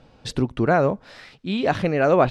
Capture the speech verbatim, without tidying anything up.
estructurado y ha generado